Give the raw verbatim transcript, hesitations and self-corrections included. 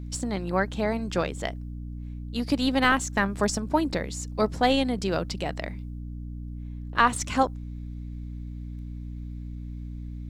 person in your care enjoys it. You could even ask them for some pointers or play in a duo together. Ask help